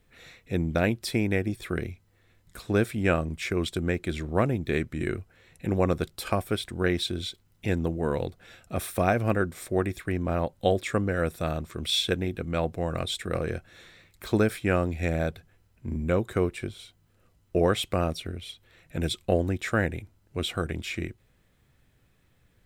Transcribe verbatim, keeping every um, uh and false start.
In nineteen eighty-three, Cliff Young chose to make his running debut in one of the toughest races in the world, a five hundred forty-three mile ultra-marathon from Sydney to Melbourne, Australia. Cliff Young had no coaches or sponsors, and his only training was herding sheep.